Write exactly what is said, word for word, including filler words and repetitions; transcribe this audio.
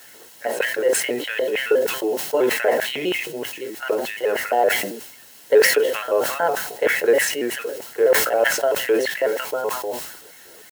essa crescente agenda do corporativismo de panfletagem pessoal é preciso pensar sobre os que atuam